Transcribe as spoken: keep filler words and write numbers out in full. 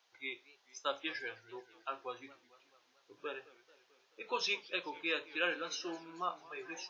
che sta piacendo a quasi tutti, va bene? E così ecco che a tirare la somma mi hai preso